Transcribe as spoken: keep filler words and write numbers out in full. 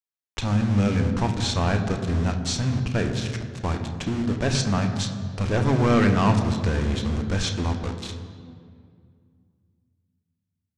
Time Merlin prophesied that in that same place should fight two of the best knights that ever were in Arthur's days and the best lovers.